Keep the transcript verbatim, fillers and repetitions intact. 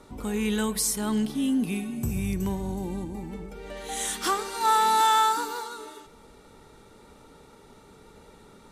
記錄上煙與霧。